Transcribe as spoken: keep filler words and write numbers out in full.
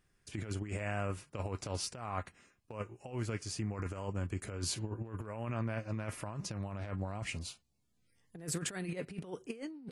It's because we have the hotel stock, but always like to see more development because we're, we're growing on that on that front and want to have more options. And as we're trying to get people in